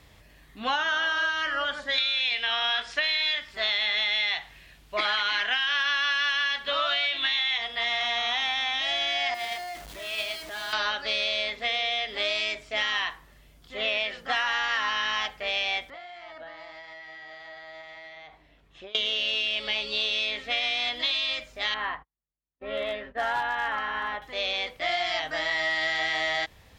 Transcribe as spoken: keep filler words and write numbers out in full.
Marusi no se se para doi mene cheta veselesea chesdate tebe chimeni jenesea chesdate tebe